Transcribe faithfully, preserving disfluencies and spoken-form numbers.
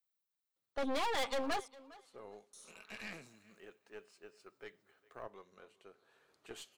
Vanilla and mustard. So it, it's, it's a big problem as to just